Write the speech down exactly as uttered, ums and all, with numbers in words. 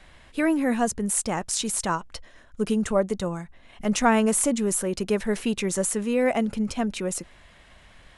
Hearing her husband's steps, she stopped, looking toward the door, and trying assiduously to give her features a severe and contemptuous